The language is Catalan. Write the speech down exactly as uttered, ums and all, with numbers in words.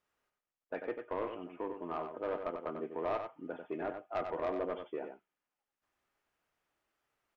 D'aquest cos en surt un altre de perpendicular destinat a corral de bestiar.